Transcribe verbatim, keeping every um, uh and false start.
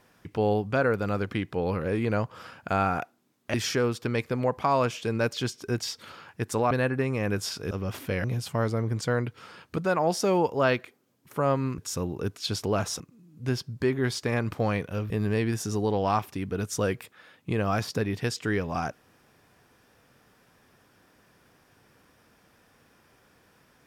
people better than other people, or, you know, uh, these shows to make them more polished. And that's just, it's, it's a lot in editing, and it's of a fair as far as I'm concerned. But then also like from, it's a, it's just less this bigger standpoint of, and maybe this is a little lofty, but it's like, you know, I studied history a lot.